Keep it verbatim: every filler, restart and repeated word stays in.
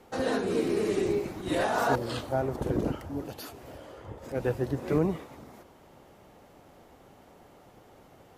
Kalau cerita mudah tuh. Ada segitu nih.